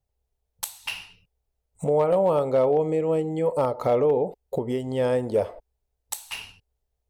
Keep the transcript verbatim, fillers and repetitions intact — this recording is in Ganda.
Muwala wange awoomerwa nnyo akalo ku byennyanja.